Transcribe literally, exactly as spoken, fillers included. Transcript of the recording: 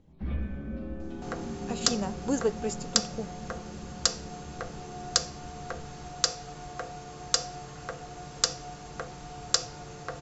Афина, вызвать проститутку.